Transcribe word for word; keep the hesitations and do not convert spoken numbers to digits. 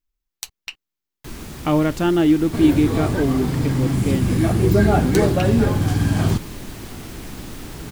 Aora Tana yudo pige ka owuok e Port Kenya.